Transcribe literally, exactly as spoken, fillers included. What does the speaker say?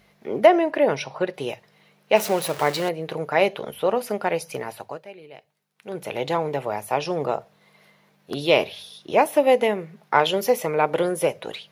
Dă-mi un creion și o hârtie. I-a smuls o pagină dintr-un caiet unsuros în care ținea socotelile. Nu înțelegea unde voia să ajungă. Ieri, ia să vedem, ajunsesem la brânzeturi.